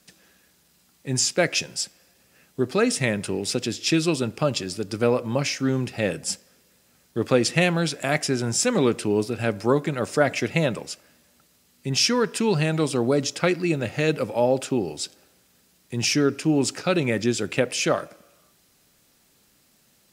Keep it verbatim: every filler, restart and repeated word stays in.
Inspections. Replace hand tools such as chisels and punches that develop mushroomed heads. Replace hammers, axes, and similar tools that have broken or fractured handles. Ensure tool handles are wedged tightly in the head of all tools. Ensure tools' cutting edges are kept sharp.